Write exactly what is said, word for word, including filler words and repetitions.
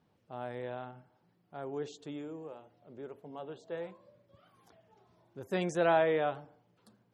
I, uh, I wish to you uh, a beautiful Mother's Day. The things that I uh,